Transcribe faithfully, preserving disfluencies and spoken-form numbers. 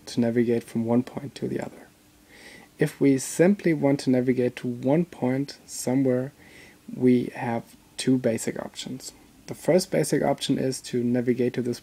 to navigate from one point to the other. If we simply want to navigate to one point somewhere, we have two basic options. The first basic option is to navigate to this